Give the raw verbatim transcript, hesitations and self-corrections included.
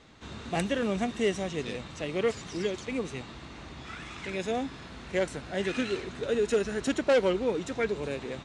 만들어 놓은 상태에서 하셔야 돼요. 네. 자, 이거를 올려 당겨보세요. 당겨서 대각선. 아니죠. 그, 그, 저, 저, 저쪽 발 걸고 이쪽 발도 걸어야 돼요.